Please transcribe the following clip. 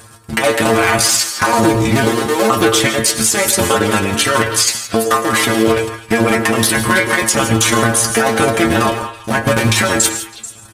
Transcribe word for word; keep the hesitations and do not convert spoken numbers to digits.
Hey dumbass, how would you love a chance to save some money on insurance? Of course you would. And when it comes to great rates on insurance, Geico can help. Like with insurance